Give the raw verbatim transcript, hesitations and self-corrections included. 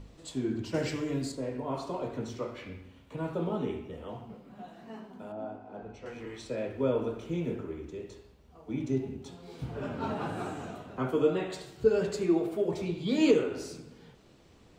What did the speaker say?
to the Treasury and said, well, I've started construction, can I have the money now? Uh, and the Treasury said, well, the King agreed it, we didn't. And for the next thirty or forty years,